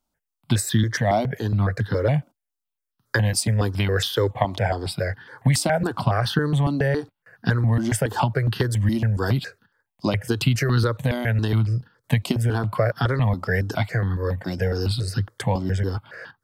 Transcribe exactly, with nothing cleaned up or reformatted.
the Sioux tribe in North Dakota. And it seemed like they were so pumped to have us there. We sat in the classrooms one day and we're just like helping kids read and write. Like the teacher was up there and they would, the kids would have quite, I don't know what grade, I can't remember what grade they were. This was like twelve years ago.